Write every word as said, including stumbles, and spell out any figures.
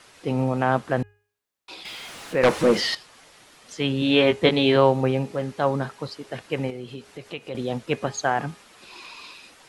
tengo nada planeado. Pero pues sí he tenido muy en cuenta unas cositas que me dijiste que querían que pasaran.